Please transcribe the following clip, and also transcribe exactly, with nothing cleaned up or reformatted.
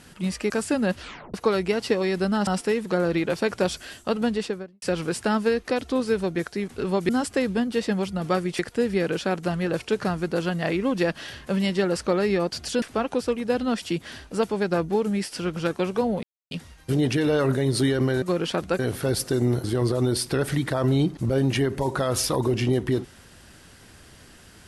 Miejskie Kasyny. W kolegiacie o jedenastej w Galerii Refektarz odbędzie się wernisaż wystawy Kartuzy w obiektywie. W jedenastej będzie się można bawić w obiektywie Ryszarda Mielewczyka Wydarzenia i ludzie. W niedzielę z kolei od trzy w Parku Solidarności, zapowiada burmistrz Grzegorz Gołuń. W niedzielę organizujemy festyn związany z treflikami. Będzie pokaz o godzinie piętnastej.